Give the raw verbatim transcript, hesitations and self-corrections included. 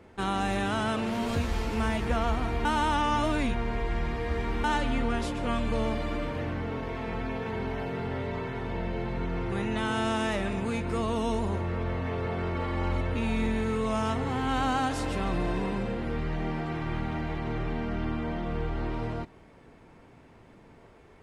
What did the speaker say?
I am weak, my God. Ah, weak. Ah, you are stronger. When I am weak, oh, you are strong.